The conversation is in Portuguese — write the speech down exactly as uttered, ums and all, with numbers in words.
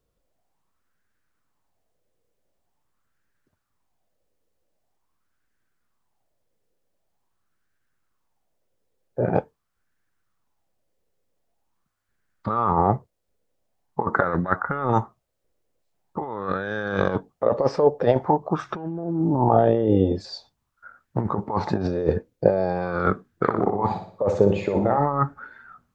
É. Aham. Pô, cara, bacana. Pô, é, para passar o tempo eu costumo mais, como que eu posso dizer? É, eu gosto bastante de jogar,